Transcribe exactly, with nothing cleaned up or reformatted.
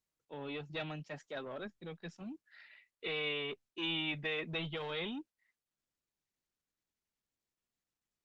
o ellos llaman chasqueadores, creo que son, eh, y de, de Joel.